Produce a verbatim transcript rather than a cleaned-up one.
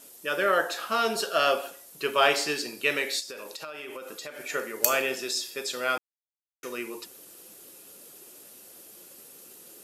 Now there are tons of devices and gimmicks that'll tell you what the temperature of your wine is. This fits around. Will